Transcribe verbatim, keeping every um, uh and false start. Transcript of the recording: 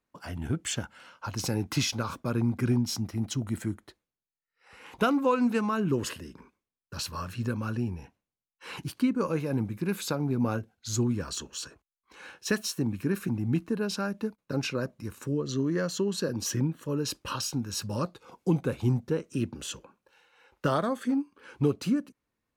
»Ein hübscher«, hatte seine Tischnachbarin grinsend hinzugefügt. »Dann wollen wir mal loslegen.« Das war wieder Marlene. »Ich gebe euch einen Begriff, sagen wir mal Sojasauce. Setzt den Begriff in die Mitte der Seite, dann schreibt ihr vor Sojasauce ein sinnvolles, passendes Wort und dahinter ebenso. Daraufhin notiert